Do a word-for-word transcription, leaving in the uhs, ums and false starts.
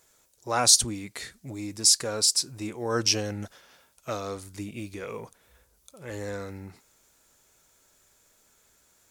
Last week, we discussed the origin of the ego, and